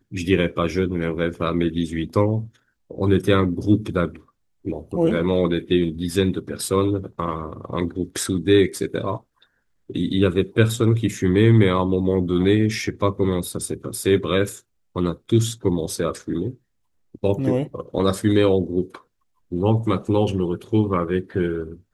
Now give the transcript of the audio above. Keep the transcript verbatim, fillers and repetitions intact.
je dirais pas jeune, mais bref, à mes dix-huit ans, on était un groupe d'amis. Donc, Oui, vraiment, on était une dizaine de personnes, un, un groupe soudé, et cetera. Il y avait personne qui fumait, mais à un moment donné, je sais pas comment ça s'est passé. Bref, on a tous commencé à fumer. Donc, euh, oui, on a fumé en groupe. Donc, maintenant, je me retrouve avec, euh,